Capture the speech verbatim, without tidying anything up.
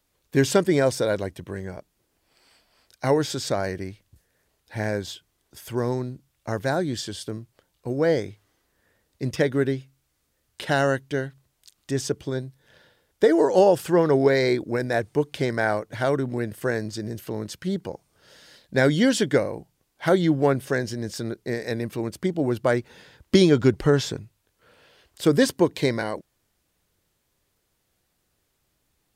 There's something else that I'd like to bring up. Our society has thrown our value system away. Integrity, character, discipline. They were all thrown away when that book came out, How to Win Friends and Influence People. Now, years ago, how you won friends and influence people was by being a good person. So this book came out